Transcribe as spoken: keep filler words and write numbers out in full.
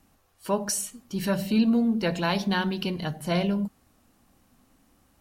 Fox die Verfilmung der gleichnamigen Erzählung